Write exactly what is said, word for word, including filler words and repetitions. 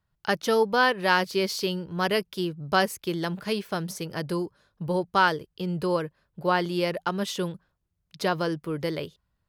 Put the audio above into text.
ꯑꯆꯧꯕ ꯔꯥꯖ꯭ꯌꯁꯤꯡ ꯃꯔꯛꯀꯤ ꯕꯁꯀꯤ ꯂꯝꯈꯩꯐꯝꯁꯤꯡ ꯑꯗꯨ ꯚꯣꯄꯥꯜ, ꯏꯟꯗꯣꯔ, ꯒ꯭ꯋꯥꯂꯤꯌꯔ ꯑꯃꯁꯨꯡ ꯖꯕꯜꯄꯨꯔꯗ ꯂꯩ꯫